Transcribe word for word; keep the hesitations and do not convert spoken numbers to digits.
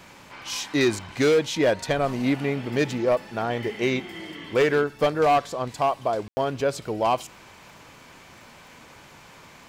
is good. She had ten on the evening. Bemidji up nine to eight. Later, Thunder Hawks on top by one. Jessica Lofs